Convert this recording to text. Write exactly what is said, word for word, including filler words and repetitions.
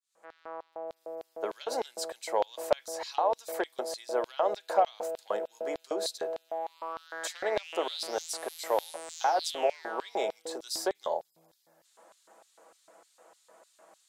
The resonance control affects how the frequencies around the cutoff point will be boosted. Turning up the resonance control adds more ringing to the signal.